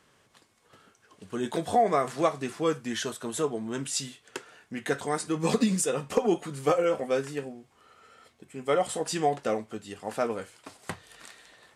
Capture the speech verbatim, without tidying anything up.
On peut les comprendre, hein, voir des fois des choses comme ça, bon, même si mille quatre-vingts snowboarding, ça n'a pas beaucoup de valeur, on va dire, ou peut-être une valeur sentimentale, on peut dire, enfin bref.